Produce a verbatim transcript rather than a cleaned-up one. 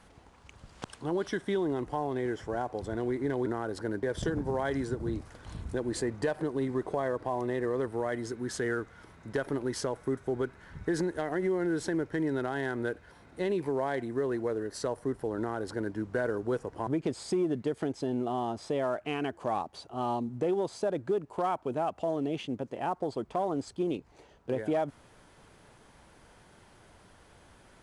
Now, what's your feeling on pollinators for apples? I know we, you know, we're not as going to. We have certain varieties that we that we say definitely require a pollinator. Other varieties that we say are definitely self-fruitful. But isn't? Aren't you under the same opinion that I am, that any variety, really, whether it's self-fruitful or not, is going to do better with a pollinator? We can see the difference in, uh, say, our anacrops. Um, they will set a good crop without pollination, but the apples are tall and skinny. But yeah. if you have